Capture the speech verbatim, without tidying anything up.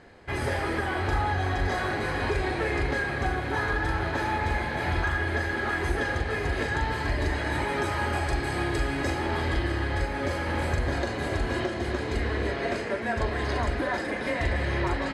Memories come back again.